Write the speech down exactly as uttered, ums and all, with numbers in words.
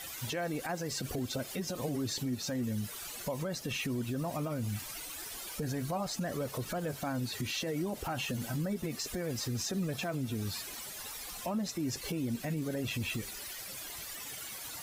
The journey as a supporter isn't always smooth sailing, but rest assured you're not alone. There's a vast network of fellow fans who share your passion and may be experiencing similar challenges. Honesty is key in any relationship.